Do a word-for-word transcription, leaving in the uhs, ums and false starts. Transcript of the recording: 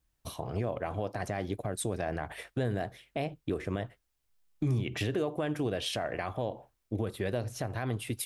朋友，然后大家一块儿坐在那儿，问问，哎，有什么你值得关注的事儿？然后我觉得向他们去